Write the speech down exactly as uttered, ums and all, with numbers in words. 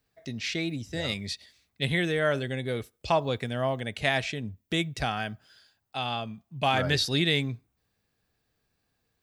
and shady things. Yeah. And here they are, they're going to go public and they're all going to cash in big time um, by right. misleading